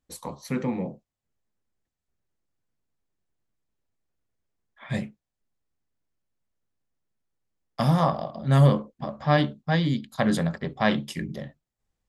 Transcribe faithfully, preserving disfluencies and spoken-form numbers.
ですか？それとも、はい。ああ、なるほど。パ、パイ、パイカルじゃなくてパイキューみたいな。